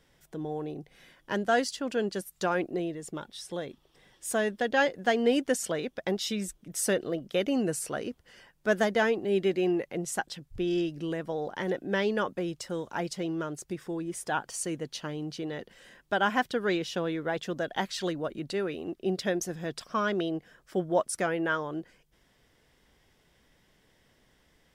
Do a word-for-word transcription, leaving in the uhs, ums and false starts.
the morning. And those children just don't need as much sleep. So they don't. They need the sleep, and she's certainly getting the sleep, but they don't need it in, in such a big level, and it may not be till eighteen months before you start to see the change in it. But I have to reassure you, Rachel, that actually what you're doing in terms of her timing for what's going on